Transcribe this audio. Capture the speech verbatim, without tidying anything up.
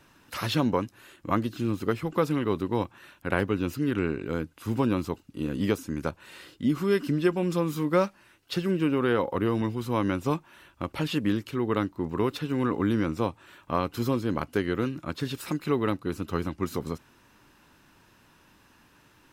다시 한번 왕기춘 선수가 효과승을 거두고 라이벌전 승리를 두 번 연속 이겼습니다. 이후에 김재범 선수가 체중 조절에 어려움을 호소하면서 팔십일 킬로그램급으로 체중을 올리면서 두 선수의 맞대결은 칠십삼 킬로그램급에서는 더 이상 볼 수 없었습니다.